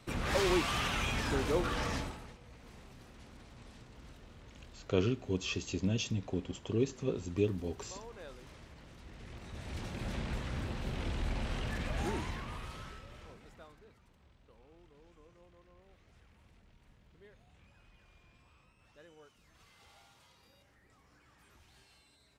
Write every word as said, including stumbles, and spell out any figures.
Oh wait, there we go. Скажи код, шестизначный код устройства Sberbox.